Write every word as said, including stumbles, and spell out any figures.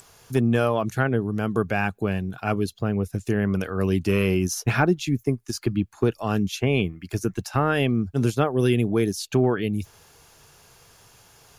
even know, I'm trying to remember back when I was playing with Ethereum in the early days. How did you think this could be put on chain? Because at the time, there's not really any way to store anything.